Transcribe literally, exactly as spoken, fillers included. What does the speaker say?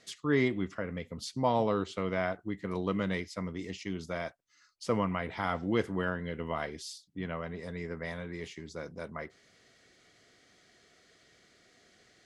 street. We've tried to make them smaller so that we could eliminate some of the issues that someone might have with wearing a device, you know, any any of the vanity issues that that might